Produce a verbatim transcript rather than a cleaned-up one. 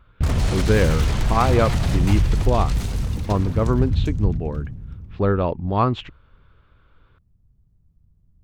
So there, high up beneath the clock, on the government signal board, flared out monstrous